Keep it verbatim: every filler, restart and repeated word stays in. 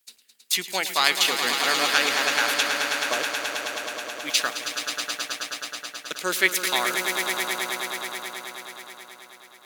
two point five children. I don't know how you had a half child, but we tried. The perfect car.